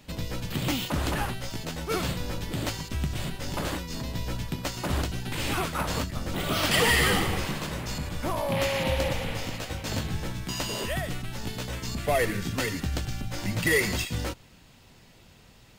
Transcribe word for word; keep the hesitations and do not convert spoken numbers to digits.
Fighters ready. Engage.